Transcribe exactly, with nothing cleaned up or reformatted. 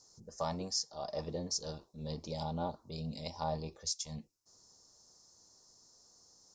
The findings are evidence of Mediana being a highly Christian